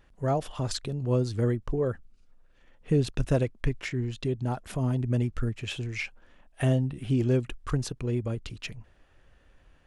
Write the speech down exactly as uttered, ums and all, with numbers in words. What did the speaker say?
Ralph Hoskin was very poor. His pathetic pictures did not find many purchasers, and he lived principally by teaching.